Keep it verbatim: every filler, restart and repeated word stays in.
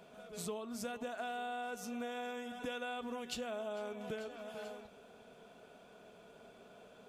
زل زده از نی دلم رو کنده